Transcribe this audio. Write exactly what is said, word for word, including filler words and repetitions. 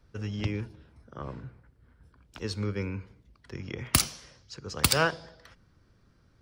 The U um, is moving the gear. So it goes like that.